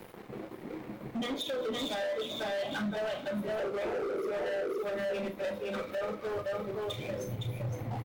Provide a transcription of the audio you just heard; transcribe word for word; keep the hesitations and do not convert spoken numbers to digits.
Menstrual discharge, sorry, umbilical disorder, disorder, disorder, universal,